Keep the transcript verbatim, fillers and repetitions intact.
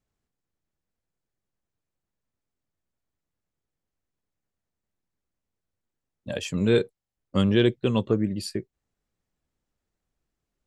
Ya şimdi öncelikle nota bilgisi